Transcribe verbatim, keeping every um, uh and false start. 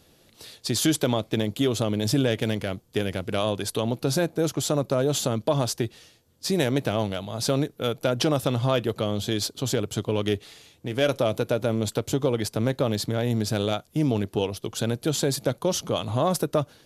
Siis systemaattinen kiusaaminen, sille ei kenenkään tietenkään pidä altistua, mutta se, että joskus sanotaan jossain pahasti, siinä ei ole mitään ongelmaa. Se on tämä Jonathan Haidt, joka on siis sosiaalipsykologi, niin vertaa tätä tämmöistä psykologista mekanismia ihmisellä immuunipuolustukseen, että jos ei sitä koskaan haasteta,